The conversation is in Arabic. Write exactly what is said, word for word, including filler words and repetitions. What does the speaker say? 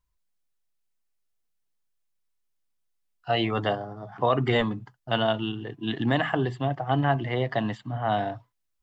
ايوه، ده حوار جامد. انا ال- المنحه اللي سمعت عنها اللي هي كان اسمها